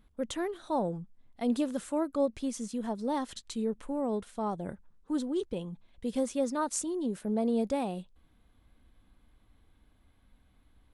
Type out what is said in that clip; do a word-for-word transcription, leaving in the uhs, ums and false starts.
Return home and give the four gold pieces you have left to your poor old father, who is weeping because he has not seen you for many a day."